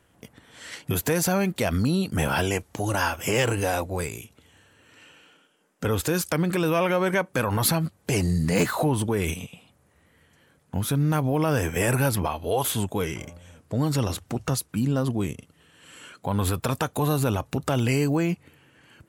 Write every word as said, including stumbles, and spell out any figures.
Y ustedes saben que a mí me vale pura verga, güey. Pero ustedes también que les valga verga, pero no sean pendejos, güey. No sean una bola de vergas babosos, güey. Pónganse las putas pilas, güey. Cuando se trata cosas de la puta ley, güey,